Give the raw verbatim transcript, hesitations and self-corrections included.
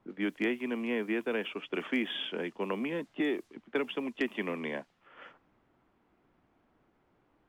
διότι έγινε μια ιδιαίτερα εσωστρεφής οικονομία και, επιτρέψτε μου, και κοινωνία.